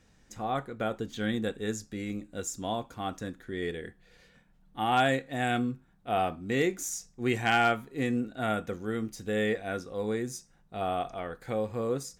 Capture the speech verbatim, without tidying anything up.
talk about the journey that is being a small content creator. I am uh, Migs. We have in uh, the room today, as always, uh, our co-host,